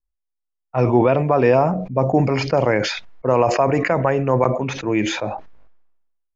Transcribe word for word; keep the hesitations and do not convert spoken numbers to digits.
El govern balear va comprar els terrers, però la fàbrica mai no va construir-se.